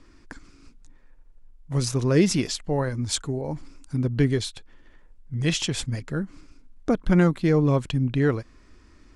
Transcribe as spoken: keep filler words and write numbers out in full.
was the laziest boy in the school and the biggest mischief maker, but Pinocchio loved him dearly.